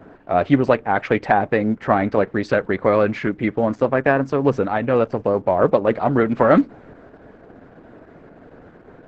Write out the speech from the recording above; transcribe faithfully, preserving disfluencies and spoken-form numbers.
Uh, he was like actually tapping, trying to like reset recoil and shoot people and stuff like that. And so listen, I know that's a low bar, but like I'm rooting for him.